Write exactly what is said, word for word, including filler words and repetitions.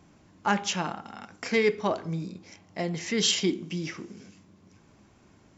acar Clay Pot Mee and fish head Bee Hoon